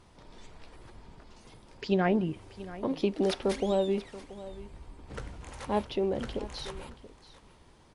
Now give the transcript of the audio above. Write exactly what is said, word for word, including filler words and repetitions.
P ninety. P ninety. I'm keeping this purple heavy. Purple heavy. I have two medkits.